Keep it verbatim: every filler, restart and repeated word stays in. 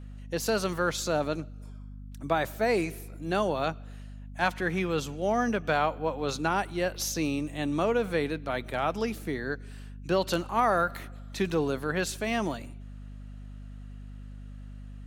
It says in verse seven, by faith, Noah, after he was warned about what was not yet seen and motivated by godly fear, built an ark to deliver his family.